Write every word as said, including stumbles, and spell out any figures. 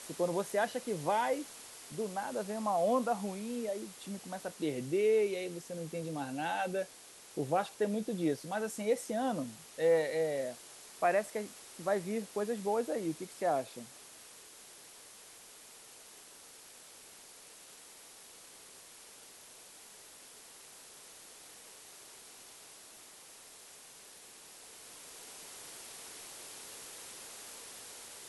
E quando você acha que vai, do nada vem uma onda ruim, aí o time começa a perder, e aí você não entende mais nada. O Vasco tem muito disso. Mas assim, esse ano, é, é, parece que vai vir coisas boas aí. O que, que você acha?